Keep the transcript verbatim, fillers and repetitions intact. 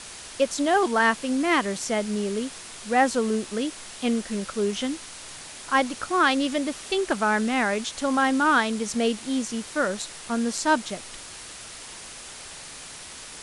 "It's no laughing matter," said Neelie, resolutely, in conclusion. "I decline even to think of our marriage till my mind is made easy first on the subject."